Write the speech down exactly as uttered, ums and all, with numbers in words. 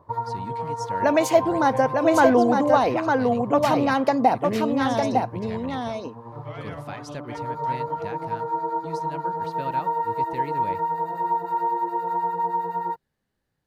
แล้วไม่ใช่เพิ่งมาจะแล้วไม่มารู้ด้วยมารู้เราทำงานกันแบบเราทำงานกันแบบนี้ไง Go to five step retirement plan dot com. Use the number or spell it out. You'll get there either way.